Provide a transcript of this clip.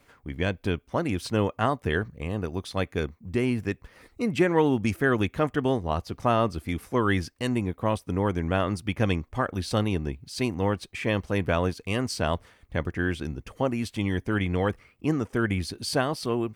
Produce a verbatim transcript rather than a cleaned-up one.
We've got uh, plenty of snow out there, and it looks like a day that in general will be fairly comfortable. Lots of clouds, a few flurries ending across the northern mountains, becoming partly sunny in the Saint Lawrence, Champlain valleys, and south. Temperatures in the twenties to near thirty north, in the thirties south, so